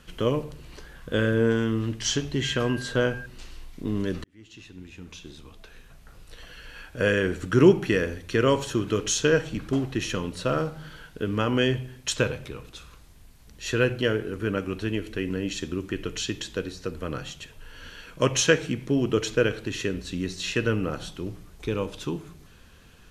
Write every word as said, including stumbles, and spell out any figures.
To trzy tysiące dwieście siedemdziesiąt trzy złotych. W grupie kierowców do trzy i pół tysiąca mamy czterech kierowców. Średnie wynagrodzenie w tej najniższej grupie to trzy tysiące czterysta dwanaście. Od trzy i pół do czterech tysięcy jest siedemnastu kierowców.